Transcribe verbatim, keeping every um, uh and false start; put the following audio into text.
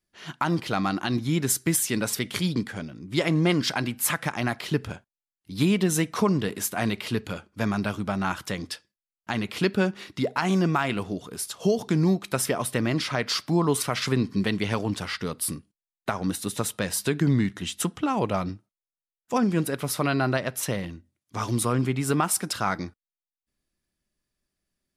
Anklammern an jedes bisschen, das wir kriegen können, wie ein Mensch an die Zacke einer Klippe. Jede Sekunde ist eine Klippe, wenn man darüber nachdenkt. Eine Klippe, die eine Meile hoch ist, hoch genug, dass wir aus der Menschheit spurlos verschwinden, wenn wir herunterstürzen. Darum ist es das Beste, gemütlich zu plaudern. Wollen wir uns etwas voneinander erzählen? Warum sollen wir diese Maske tragen?